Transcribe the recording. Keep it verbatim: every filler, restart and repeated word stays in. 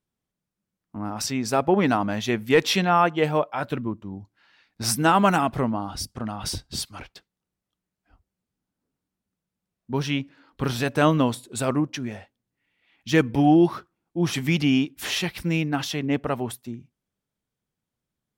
Ale asi zapomínáme, že většina jeho atributů znamená pro nás, pro nás smrt. Boží prozřetelnost zaručuje, že Bůh už vidí všechny naše nepravosti.